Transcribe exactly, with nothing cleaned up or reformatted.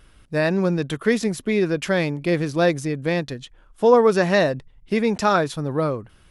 Then, when the decreasing speed of the train gave his legs the advantage, Fuller was ahead, heaving ties from the road.